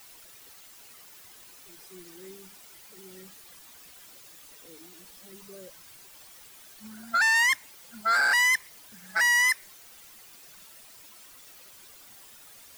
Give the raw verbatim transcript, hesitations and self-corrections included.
You see the reeds in there. And you tell you what.